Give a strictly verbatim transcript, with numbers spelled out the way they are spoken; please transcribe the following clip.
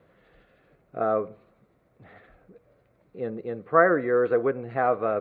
Uh, in in prior years, I wouldn't have uh,